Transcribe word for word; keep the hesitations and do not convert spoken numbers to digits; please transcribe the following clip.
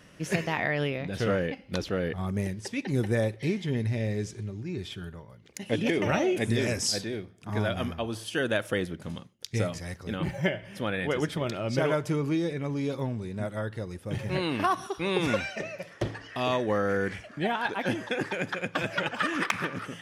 You said that earlier. That's right. That's right. Oh, man. Speaking of that, Adrian has an Aaliyah shirt on. I do. Yes. Right? I do. Yes. I do. Because oh, I, I was sure that phrase would come up. So, yeah, exactly. You know, just wanted to Wait, which one? Uh, Shout middle? out to Aaliyah and Aaliyah only, not R. Kelly. Fuck him. Mm. mm. A word. Yeah, I, I can...